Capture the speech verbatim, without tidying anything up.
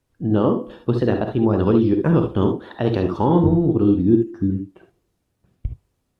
Nantes possède un patrimoine religieux important avec un grand nombre de lieux de culte.